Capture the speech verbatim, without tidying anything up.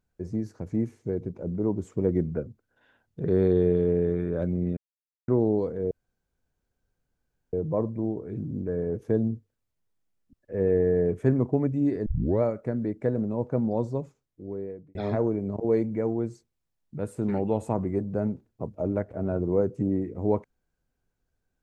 لذيذ خفيف، آه، تتقبله بسهولة جدا. آه، يعني آه، برضو الفيلم آه، فيلم كوميدي، اللي هو كان بيتكلم ان هو كان موظف اه. وبيحاول ان هو يتجوز، بس الموضوع صعب جدا. طب قال لك انا دلوقتي هو